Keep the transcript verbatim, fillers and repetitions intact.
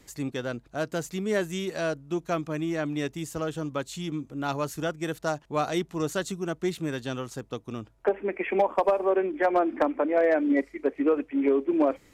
تسلیم کردن. تسلیمی از این دو کمپانی امنیتی سلاحشان به چی نحوه صورت گرفته و این پروسه چگونه پیش میره جنرال صاحب تا کنون؟ قسمی که شما خبر دارین جمعاً کمپانی‌های امنیتی به تعداد پنجاه و دو